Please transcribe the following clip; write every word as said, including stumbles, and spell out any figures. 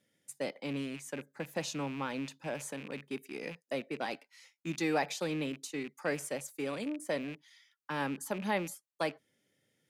that any sort of professional mind person would give you. They'd be like, you do actually need to process feelings, and um, sometimes like